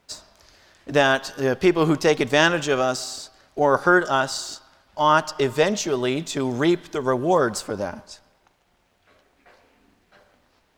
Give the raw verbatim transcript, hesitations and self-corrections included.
that uh, people who take advantage of us or hurt us ought eventually to reap the rewards for that.